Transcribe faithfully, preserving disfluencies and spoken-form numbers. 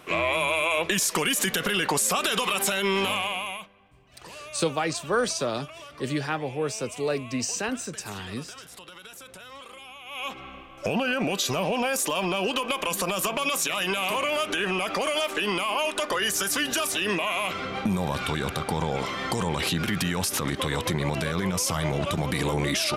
Iskoristite priliku, sada je dobra cena. So vice versa, if you have a horse that's leg desensitized, ona je moćna, ona je slavna, udobna, prostorna, zabavna, sjajna, Corolla divna, Corolla fina, auto koji se sviđa svima. Nova Toyota Corolla, Corolla hibrid i ostali Toyotini modeli na sajmu automobila u Nišu.